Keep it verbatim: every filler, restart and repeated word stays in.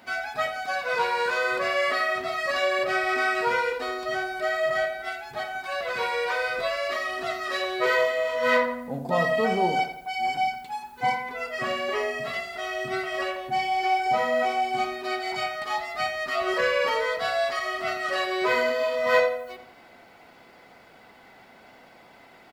On croise toujours.